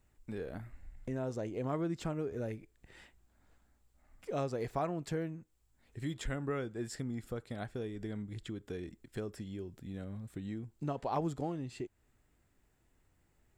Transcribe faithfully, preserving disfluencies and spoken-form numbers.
Yeah. And I was like, am I really trying to, like, I was like, if I don't turn. If you turn, bro, it's going to be fucking, I feel like they're going to hit you with the fail to yield, you know, for you. No, but I was going and shit.